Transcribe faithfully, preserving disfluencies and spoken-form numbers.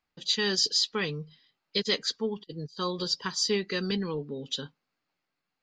Of Churrs Spring, it exported and sold as Pasuga mineral water.